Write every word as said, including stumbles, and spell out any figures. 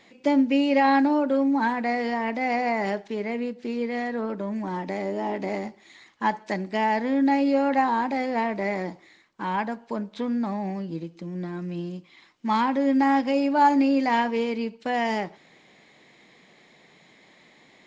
தம்பீரானோடும் ஆட ஆட பிறவி பிறரோடும் ஆட ஆட அத்தன் கருணையோட ஆட ஆட ஆட பொன் சுண்ணோம் இடித்தும் நாமே மாடு நகை வாழ் நீலாவேரிப்ப